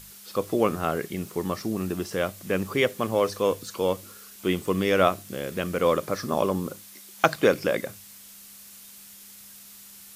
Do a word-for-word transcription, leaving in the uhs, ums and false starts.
ska få den här informationen. Det vill säga att den chef man har ska, ska då informera den berörda personal om aktuellt läge.